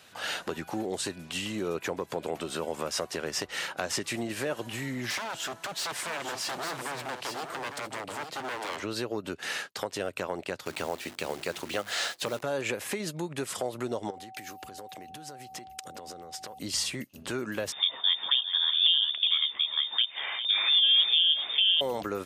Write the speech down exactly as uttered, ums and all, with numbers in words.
Bah, du coup, on s'est dit, euh, tu en bats pendant deux heures, on va s'intéresser à cet univers du jeu sous toutes ses formes, ses nombreuses mécaniques. On attend donc vos témoignages au zéro deux trente et un quarante-quatre quarante-huit quarante-quatre ou bien sur la page Facebook de France Bleu Normandie. Puis je vous présente mes deux invités dans un instant, issus de la